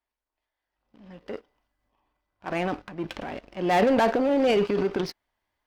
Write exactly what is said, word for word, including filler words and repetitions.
എന്നിട്ട് പറയണം അഭിപ്രായം. എല്ലാവരും ഉണ്ടാക്കുന്നത് തന്നെയായിരിക്കും ഇത് തൃശ്ശൂർ